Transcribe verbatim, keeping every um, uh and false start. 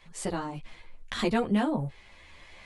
said I. "I don't know."